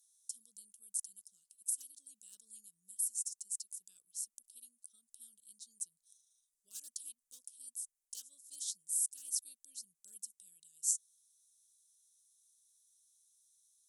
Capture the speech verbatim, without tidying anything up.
tumbled in towards ten o'clock, excitedly babbling a mess of statistics about reciprocating compound engines and watertight bulkheads, devilfish and skyscrapers and birds of paradise.